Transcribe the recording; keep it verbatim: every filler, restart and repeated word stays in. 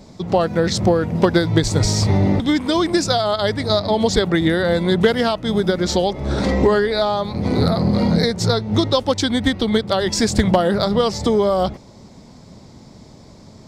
Partners for, for the business. We're doing this uh, I think uh, almost every year, and we're very happy with the result. Where um, uh, it's a good opportunity to meet our existing buyers as well as to uh,